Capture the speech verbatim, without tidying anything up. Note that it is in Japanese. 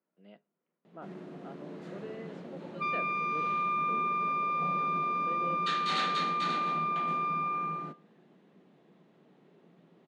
ね。まあ、あの、それ、そのこと自体は別にどうでもいいんですけど、それで、